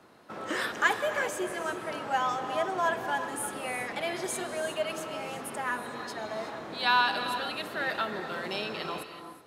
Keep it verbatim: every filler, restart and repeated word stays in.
I think our season went pretty well. We had a lot of fun this year, and it was just a really good experience to have with each other. Yeah, it was really good for um, learning and also